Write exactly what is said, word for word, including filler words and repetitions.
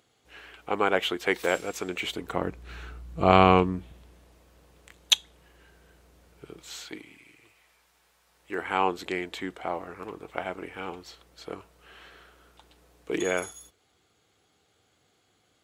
I might actually take that. That's an interesting card. Um, let's see. Your hounds gain two power. I don't know if I have any hounds. So, but yeah.